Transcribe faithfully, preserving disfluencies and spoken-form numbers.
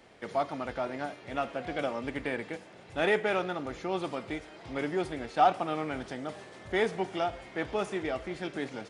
பார்க்க மறக்காதீங்க, ஏன்னா தட்டுக்கடை வந்துகிட்டே இருக்கு. நிறைய பேர் வந்து நம்ம ஷோஸை பத்தி உங்க ரிவ்யூஸ் நீங்க ஷேர் பண்ணணும்னு நினைச்சீங்கன்னா ஃபேஸ்புக்ல பெப்பர்ஸ் டிவி அஃபிஷியல் பேஜ்ல